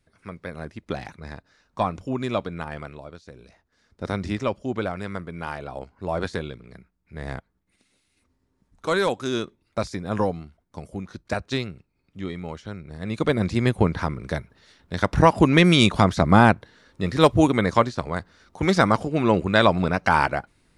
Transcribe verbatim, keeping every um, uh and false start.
มันเป็นอะไรที่แปลกนะฮะก่อนพูดนี่เราเป็นนายมัน ร้อยเปอร์เซ็นต์ เลยแต่ทันทีที่เราพูดไปแล้วเนี่ยมันเป็นนายเรา ร้อยเปอร์เซ็นต์ เลยเหมือนกันนะฮะข้อที่หกคือตัดสินอารมณ์ของคุณคือ judging your emotion นะอันนี้ก็เป็นอันที่ไม่ควรทำเหมือนกันนะครับเพราะคุณไม่มีความสามารถอย่างที่เราพูดกันไปในข้อที่สองว่าคุณไม่สามารถควบคุมลมคุณได้หรอกเหมือนอากาศอะ